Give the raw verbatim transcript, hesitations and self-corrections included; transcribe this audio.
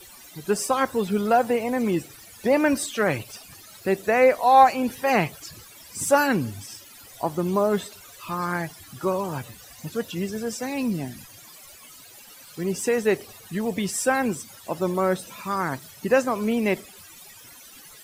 The disciples who love their enemies demonstrate that they are in fact sons of the Most High God. That's what Jesus is saying here. When he says that you will be sons of the Most High, he does not mean that